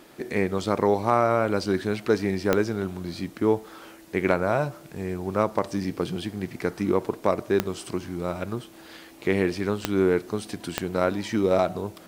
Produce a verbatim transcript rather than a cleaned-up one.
Eh, nos arroja las elecciones presidenciales en el municipio de Granada, eh, una participación significativa por parte de nuestros ciudadanos que ejercieron su deber constitucional y ciudadano